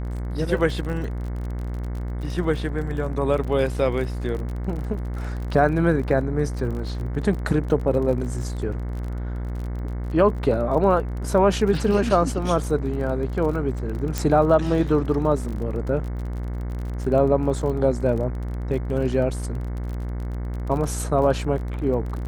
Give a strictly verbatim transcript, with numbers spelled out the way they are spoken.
Ya Kişi da... başı bir kişi başı bir milyon dolar bu hesaba istiyorum. Kendime de kendime istiyorum şimdi. Bütün kripto paralarınızı istiyorum. Yok ya, ama savaşı bitirme şansım varsa dünyadaki onu bitirdim. Silahlanmayı durdurmazdım bu arada. Silahlanma son gaz devam. Teknoloji artsın. Ama savaşmak yok.